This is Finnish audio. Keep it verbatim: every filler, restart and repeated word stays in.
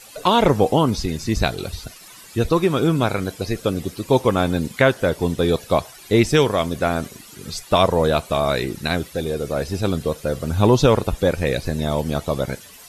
arvo on siinä sisällössä. Ja toki mä ymmärrän, että sitten on niinku kokonainen käyttäjäkunta, jotka ei seuraa mitään staroja tai näyttelijöitä tai sisällöntuottajia, vaan ne haluaa seurata perheenjäseniä ja omia kavereita.